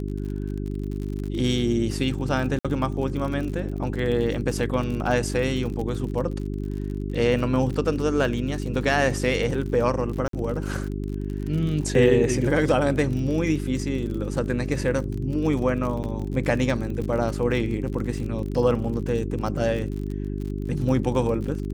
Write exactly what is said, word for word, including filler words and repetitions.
Y sí, justamente es lo que más juego últimamente, aunque empecé con A D C y un poco de support. Eh, no me gustó tanto de la línea, siento que A D C es el peor rol para jugar. Mm, sí, eh, siento que actualmente es muy difícil, o sea, tenés que ser muy bueno mecánicamente para sobrevivir, porque si no todo el mundo te, te mata de, de muy pocos golpes.